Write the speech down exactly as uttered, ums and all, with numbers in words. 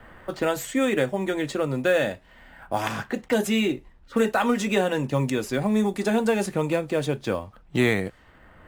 지난 수요일에 홈 경기를 치렀는데 와 끝까지 손에 땀을 쥐게 하는 경기였어요. 황민국 기자 현장에서 경기 함께 하셨죠? 예.